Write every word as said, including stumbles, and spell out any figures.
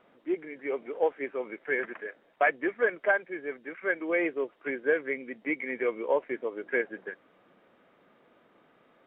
dignity of the office of the president. But different countries have different ways of preserving the dignity of the office of the president.